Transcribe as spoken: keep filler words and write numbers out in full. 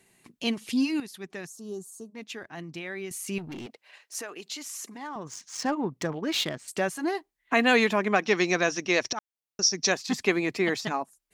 infused with Osea's signature Undaria seaweed. So it just smells so delicious, doesn't it? I know you're talking about giving it as a gift. I suggest just giving it to yourself.